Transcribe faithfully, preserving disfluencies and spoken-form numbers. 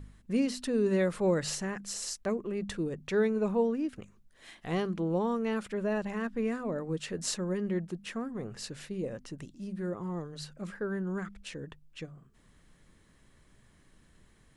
These two therefore sat stoutly to it during the whole evening, and long after that happy hour which had surrendered the charming Sophia to the eager arms of her enraptured Joan.